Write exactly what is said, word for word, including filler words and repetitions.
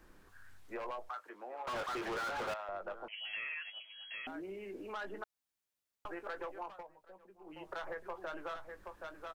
violar o patrimônio, a segurança da, da e imaginar para de alguma forma contribuir para a ressocializar, ressocializar